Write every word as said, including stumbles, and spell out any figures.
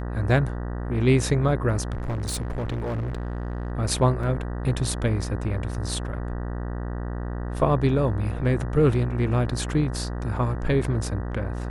and then, releasing my grasp upon the supporting ornament, I swung out into space at the end of the strap. Far below me lay the brilliantly lighted streets, the hard pavements and death,